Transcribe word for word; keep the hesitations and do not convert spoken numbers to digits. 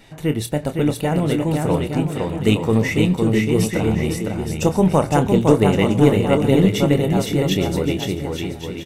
rispetto a quello che hanno nei confronti dei conoscenti o degli estranei. Ciò comporta anche il dovere di dire e ricevere dispiacevoli.